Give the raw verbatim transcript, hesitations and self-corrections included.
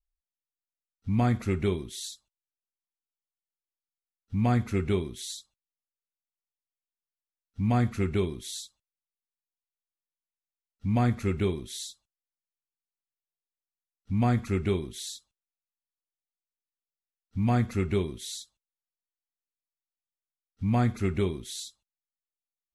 microdose, microdose, microdose, microdose, microdose, microdose, microdose,